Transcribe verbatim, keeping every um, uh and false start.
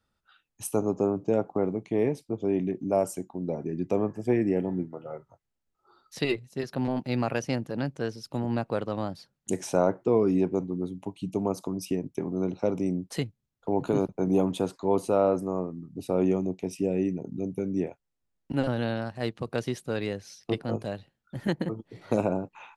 Está totalmente de acuerdo que es preferible la secundaria. Yo también preferiría lo mismo, la verdad. Sí, sí, es como, y más reciente, ¿no? Entonces es como me acuerdo más. Exacto, y de pronto uno es un poquito más consciente. Uno en el jardín Sí. como que no entendía muchas cosas, no, no sabía uno qué hacía ahí, no, no entendía. No, no, no, hay pocas historias que Total. contar.